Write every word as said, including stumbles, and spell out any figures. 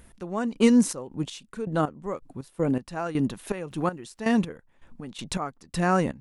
The one insult which she could not brook was for an Italian to fail to understand her when she talked Italian.